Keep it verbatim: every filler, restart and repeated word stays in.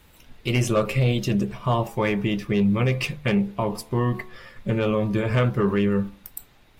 It is located halfway between Munich and Augsburg and along the Amper river.